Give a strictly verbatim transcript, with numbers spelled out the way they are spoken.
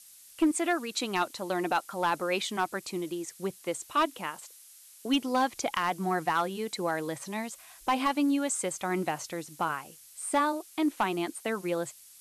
Consider reaching out to learn about collaboration opportunities with this podcast. We'd love to add more value to our listeners by having you assist our investors buy, sell, and finance their real estate.